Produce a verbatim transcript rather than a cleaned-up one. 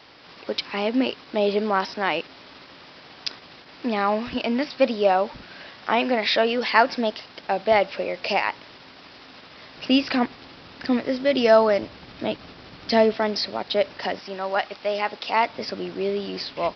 which I have made, made him last night. Now, in this video, I'm going to show you how to make a bed for your cat. Please com comment this video and make tell your friends to watch it, because you know what, if they have a cat, this will be really useful.